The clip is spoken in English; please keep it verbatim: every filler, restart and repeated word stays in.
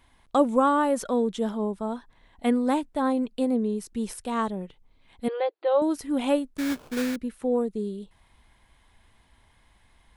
Arise, O Jehovah, and let thine enemies be scattered, and let those who hate thee flee before thee.